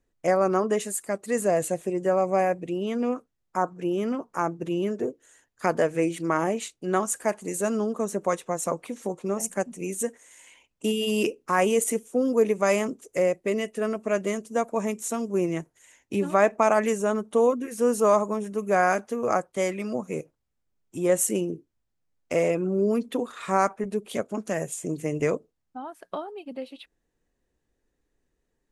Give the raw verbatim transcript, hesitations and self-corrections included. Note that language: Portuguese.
ela não deixa cicatrizar. Essa ferida ela vai abrindo, abrindo, abrindo cada vez mais. Não cicatriza nunca. Você pode passar o que for que não cicatriza. E aí esse fungo ele vai ent- é, penetrando para dentro da corrente sanguínea e vai paralisando todos os órgãos do gato até ele morrer. E assim, é muito rápido que acontece, entendeu? Nossa, ô amiga, deixa eu te